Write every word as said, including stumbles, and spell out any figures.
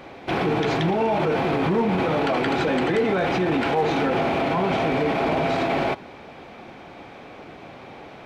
With the small but the room, uh, well, we say radioactivity pulses are monster big pulse.